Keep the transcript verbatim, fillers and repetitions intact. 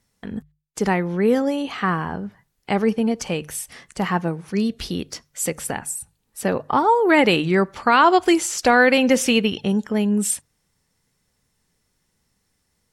Did I really have everything it takes to have a repeat success? So already you're probably starting to see the inklings